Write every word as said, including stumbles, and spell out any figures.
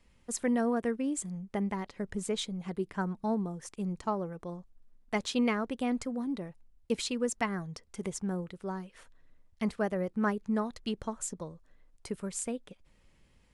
was for no other reason than that her position had become almost intolerable, that she now began to wonder if she was bound to this mode of life, and whether it might not be possible to forsake it.